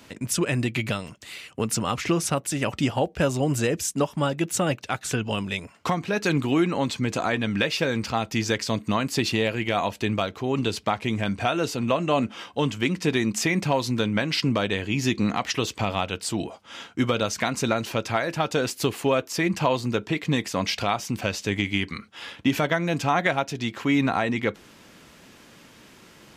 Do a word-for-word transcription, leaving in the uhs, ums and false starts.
zu Ende gegangen. Und zum Abschluss hat sich auch die Hauptperson selbst nochmal gezeigt, Axel Bäumling. Komplett in Grün und mit einem Lächeln trat die sechsundneunzigjährige auf den Balkon des Buckingham Palace in London und winkte den zehntausenden Menschen bei der riesigen Abschlussparade zu. Über das ganze Land verteilt hatte es zuvor zehntausende Picknicks und Straßenfeste gegeben. Die vergangenen Tage hatte die Queen einige